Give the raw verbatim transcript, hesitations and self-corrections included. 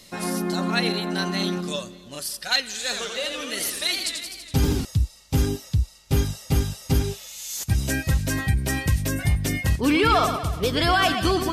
Вставай, рідна ненько, москаль вже годину не спить. Улю, відривай дупу